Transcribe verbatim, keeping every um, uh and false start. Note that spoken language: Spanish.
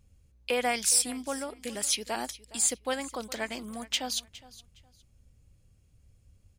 Era el símbolo de la ciudad y se puede encontrar en muchas